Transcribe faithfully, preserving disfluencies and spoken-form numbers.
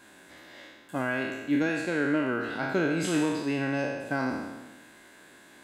Alright, you guys gotta remember, I could have easily went to the internet, found